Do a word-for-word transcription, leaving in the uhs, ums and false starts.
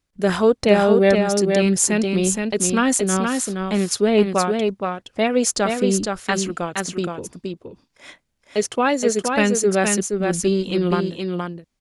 The hotel, the hotel where Mister Damon sent me, sent it's, me. Nice, it's enough, nice enough, and it's way, and but, it's way but very stuffy, very stuffy as regards, as the, regards people. the people. It's twice it's as expensive, twice as, expensive as it would be in London. in London.